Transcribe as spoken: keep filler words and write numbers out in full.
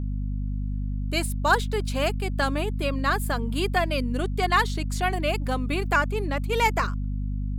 તે સ્પષ્ટ છે કે તમે તેમના સંગીત અને નૃત્યના શિક્ષણને ગંભીરતાથી નથી લેતા.